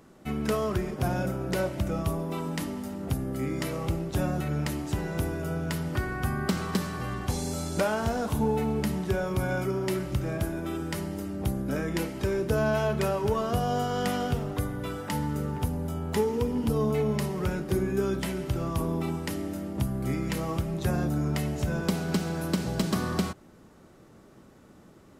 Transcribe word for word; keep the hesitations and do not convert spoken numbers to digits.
별이 아름답던 귀여운 작은 산 나 혼자 외로울 때 내 곁에 다가와 고운 노래 들려주던 귀여운 작은 산